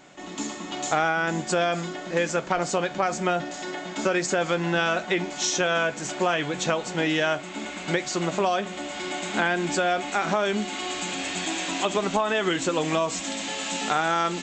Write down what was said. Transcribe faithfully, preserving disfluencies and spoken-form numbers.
And um, here's a Panasonic Plasma thirty-seven inch uh, uh, display, which helps me uh, mix on the fly. And um, at home, I've gone the Pioneer route at long last. Um,